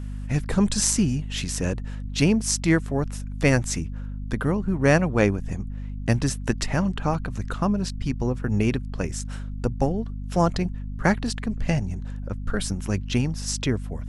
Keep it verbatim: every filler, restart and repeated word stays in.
"I have come to see," she said, "James Steerforth's Fancy, the girl who ran away with him, and is the town talk of the commonest people of her native place, the bold, flaunting, practised companion of persons like James Steerforth."